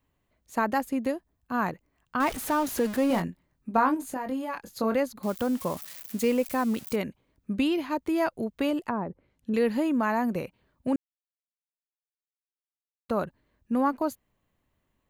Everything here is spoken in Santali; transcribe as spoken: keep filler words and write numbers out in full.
ᱥᱟᱫᱟᱥᱤᱫᱟᱹ ᱟᱨ ᱟᱡ ᱥᱟᱣ ᱥᱟᱹᱜᱟᱹᱭᱟᱱ ᱵᱟᱝ ᱥᱟᱹᱨᱤᱭᱟᱜ ᱥᱚᱨᱮᱥ ᱜᱷᱚᱴᱚᱱ ᱠᱚ, ᱡᱮᱞᱮᱠᱟ ᱢᱤᱫᱴᱟᱝ ᱵᱤᱨ ᱦᱟᱹᱛᱤᱭᱟᱜ ᱩᱯᱮᱞ ᱟᱨ ᱞᱟᱹᱲᱦᱟᱹᱭ ᱢᱟᱲᱟᱝ ᱨᱮ ᱩᱱᱤ ᱱᱚᱣᱟ ᱠᱚ